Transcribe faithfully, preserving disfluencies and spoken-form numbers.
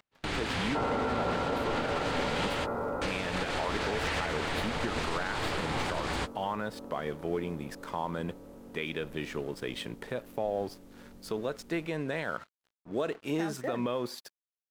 because you are and articles titled Keep Your Graphs and Charts Honest by Avoiding These Common Data Visualization Pitfalls. So let's dig in there. What is the most